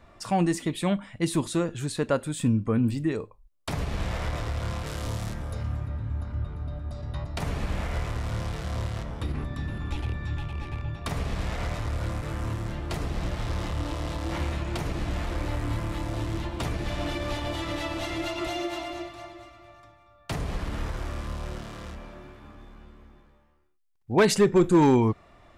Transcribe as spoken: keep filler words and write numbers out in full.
sera en description. Et sur ce, je vous souhaite à tous une bonne vidéo. Wesh les potos!